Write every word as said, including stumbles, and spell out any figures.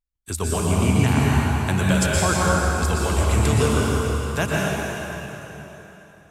is the one you need now, and the best partner is the one who can deliver. That